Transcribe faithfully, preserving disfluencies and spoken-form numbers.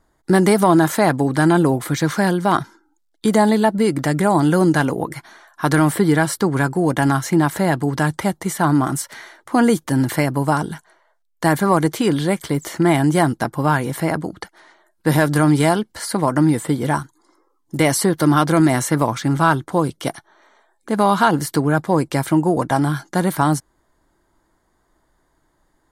Men det var när fäbodarna låg för sig själva. I den lilla bygd där Granlunda låg hade de fyra stora gårdarna sina fäbodar tätt tillsammans på en liten fäbovall. Därför var det tillräckligt med en jänta på varje fäbod. Behövde de hjälp så var de ju fyra. Dessutom hade de med sig varsin vallpojke. Det var halvstora pojkar från gårdarna där det fanns